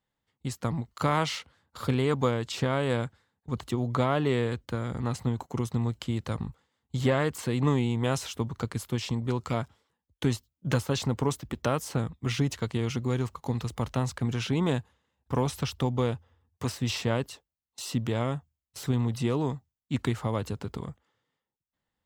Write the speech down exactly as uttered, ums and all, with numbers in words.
из там каш, хлеба, чая, вот эти угали, это на основе кукурузной муки, там яйца, ну и мясо, чтобы как источник белка. То есть достаточно просто питаться, жить, как я уже говорил, в каком-то спартанском режиме, просто чтобы посвящать себя своему делу и кайфовать от этого.